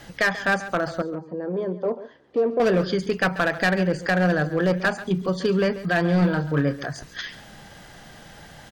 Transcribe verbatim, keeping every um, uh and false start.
cajas para su almacenamiento, tiempo de logística para carga y descarga de las boletas y posible daño en las boletas.